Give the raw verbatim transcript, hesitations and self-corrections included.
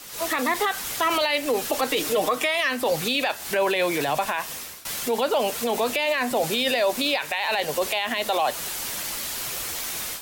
ค่ะถ้าถ้าทำอะไรหนูปกติหนูก็แก้งานส่งพี่แบบเร็วๆอยู่แล้วปะคะหนูก็ส่งหนูก็แก้งานส่งพี่เร็วพี่อยากได้อะไรหนูก็แก้ให้ตลอด